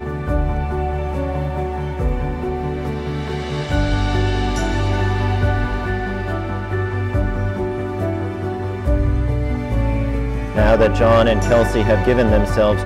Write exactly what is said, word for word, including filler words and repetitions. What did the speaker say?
Now that John and Kelsey have given themselves